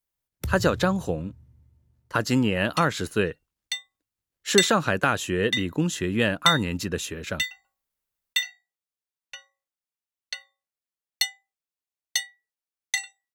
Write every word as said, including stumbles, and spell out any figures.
他叫张红，他今年二十岁，是上海大学理工学院二年级的学生。